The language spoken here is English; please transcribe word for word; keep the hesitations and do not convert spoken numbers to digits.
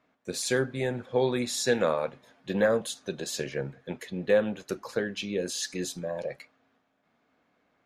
The Serbian Holy Synod denounced the decision and condemned the clergy as schismatic.